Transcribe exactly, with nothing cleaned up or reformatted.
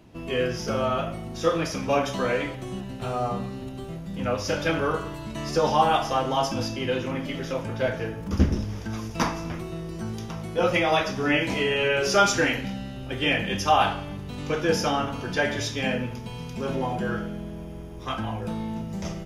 is uh, certainly some bug spray. Um, you know, September, still hot outside, lots of mosquitoes. You want to keep yourself protected. The other thing I like to bring is sunscreen. Again, it's hot. Put this on, protect your skin, live longer, hunt longer.